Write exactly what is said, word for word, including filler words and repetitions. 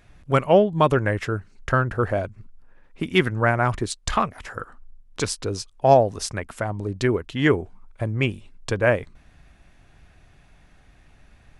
When Old Mother Nature turned her head, he even ran out his tongue at her, just as all the snake family do at you and me today.